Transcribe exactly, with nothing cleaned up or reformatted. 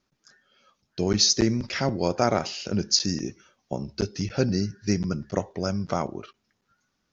Does dim cawod arall yn y tŷ, ond dydy hynny ddim yn broblem fawr.